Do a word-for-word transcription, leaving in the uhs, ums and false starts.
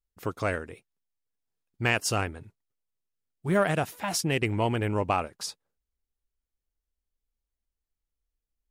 for clarity. Matt Simon. We are at a fascinating moment in robotics.